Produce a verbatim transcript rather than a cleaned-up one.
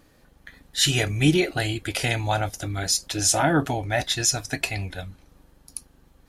She immediately became one of the most desirable matches of the kingdom.